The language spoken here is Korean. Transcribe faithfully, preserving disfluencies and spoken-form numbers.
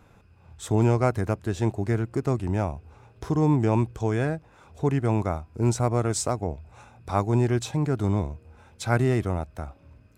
소녀가 대답 대신 고개를 끄덕이며 푸른 면포에 호리병과 은사발을 싸고 바구니를 챙겨둔 후 자리에 일어났다.